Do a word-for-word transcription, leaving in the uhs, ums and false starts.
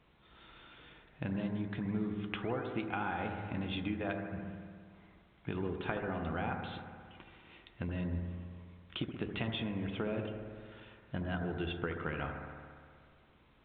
And then you can move towards the eye, and as you do that, get a little tighter on the wraps, and then keep the tension in your thread, and that will just break right off.